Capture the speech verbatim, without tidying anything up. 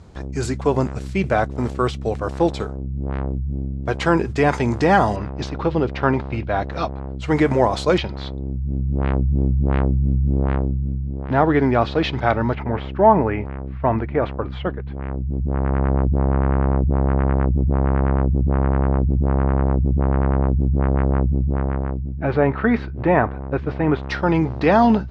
is equivalent of feedback from the first pole of our filter. By turn damping down is the equivalent of turning feedback up, so we can get more oscillations. Now we're getting the oscillation pattern much more strongly from the chaos part of the circuit. As I increase damp, that's the same as turning down